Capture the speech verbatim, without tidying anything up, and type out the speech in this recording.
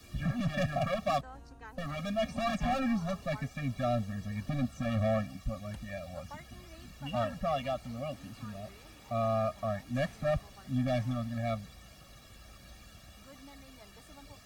The ribbon next to it, it kind of just looked like a Saint John's version. Like it didn't say Hardy, but like yeah, it was. You alright, probably got some royalties from that. Uh, alright, next up, you guys know I'm gonna have